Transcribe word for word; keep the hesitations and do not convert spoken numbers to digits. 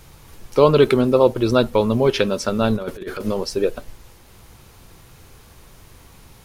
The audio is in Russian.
то он рекомендовал признать полномочия Национального переходного совета.